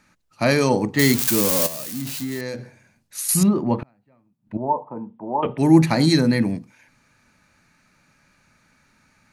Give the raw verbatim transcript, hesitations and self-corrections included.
还有这个一些丝，我看像薄很薄薄如蝉翼的那种